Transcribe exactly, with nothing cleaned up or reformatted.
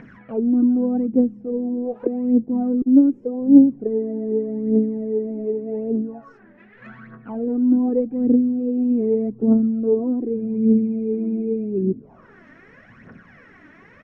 Amore che soy cuando sufres, al amore que ríe cuando ríe.